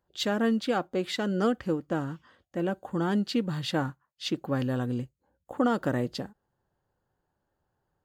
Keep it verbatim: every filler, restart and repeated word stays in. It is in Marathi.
उच्चारांची अपेक्षा न ठेवता त्याला खुणांची भाषा शिकवायला लागले. खुणा करायच्या.